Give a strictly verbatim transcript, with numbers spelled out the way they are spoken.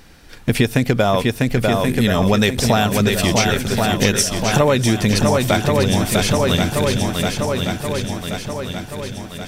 If you think about, if you think about, you, think you know, when they plan for the future, it's how do I do things more effectively, more efficiently?